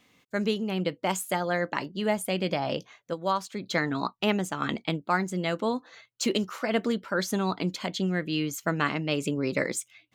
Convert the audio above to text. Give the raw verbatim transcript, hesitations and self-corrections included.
From being named a bestseller by U S A Today, The Wall Street Journal, Amazon, and Barnes and Noble, to incredibly personal and touching reviews from my amazing readers.